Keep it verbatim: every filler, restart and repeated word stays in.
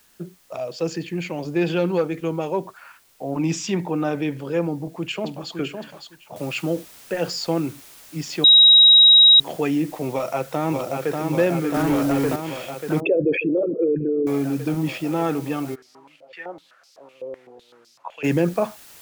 Ah, ça, c'est une chance. Déjà, nous, avec le Maroc, on estime qu'on avait vraiment beaucoup de chance parce que, franchement, personne ici ne croyait qu'on va atteindre, en fait, atteindre même atteindre, le, atteindre, le, le quart de finale, euh, le, le demi-finale ou bien le huitième. On ne croyait même pas.